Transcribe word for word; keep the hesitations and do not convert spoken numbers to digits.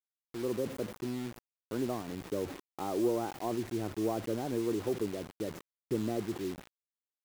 a little bit, but can turn it on. And so uh, we'll uh, obviously have to watch on that. And everybody hoping that, that can magically